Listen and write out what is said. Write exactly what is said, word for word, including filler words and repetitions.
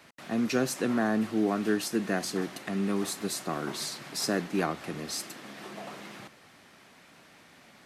"I'm just a man who wanders the desert and knows the stars," said the alchemist.